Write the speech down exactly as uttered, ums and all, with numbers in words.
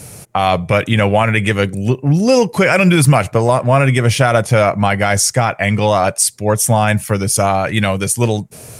Uh, but, you know, wanted to give a l- little quick, I don't do this much, but lo- wanted to give a shout out to my guy, Scott Engel at Sportsline for this, uh, you know, this little